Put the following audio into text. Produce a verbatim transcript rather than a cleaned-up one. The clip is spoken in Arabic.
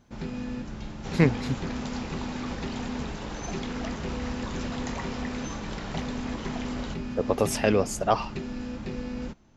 البطاطس حلوة الصراحة.